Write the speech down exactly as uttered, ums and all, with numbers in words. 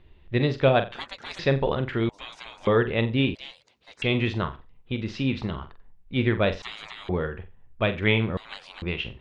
Then is God simple and true, word and deed, changes not, he deceives not, either by word, by dream or vision.